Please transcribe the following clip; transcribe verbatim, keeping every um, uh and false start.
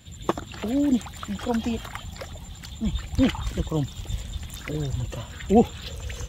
โอ้นี่มีกลมตีนี่นี่ดูกลมโอ้ my god โอ้